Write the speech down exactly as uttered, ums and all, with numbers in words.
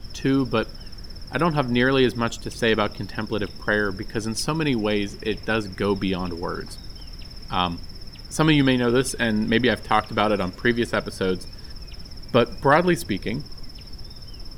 too, but I don't have nearly as much to say about contemplative prayer because in so many ways it does go beyond words. Um, some of you may know this, and maybe I've talked about it on previous episodes, but broadly speaking,